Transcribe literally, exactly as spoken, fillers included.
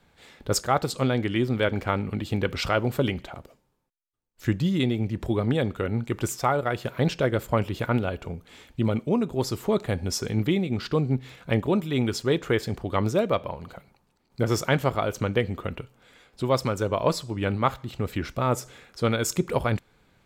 das gratis online gelesen werden kann und ich in der Beschreibung verlinkt habe. Für diejenigen, die programmieren können, gibt es zahlreiche einsteigerfreundliche Anleitungen, wie man ohne große Vorkenntnisse in wenigen Stunden ein grundlegendes Raytracing-Programm selber bauen kann. Das ist einfacher, als man denken könnte. Sowas mal selber auszuprobieren macht nicht nur viel Spaß, sondern es gibt auch ein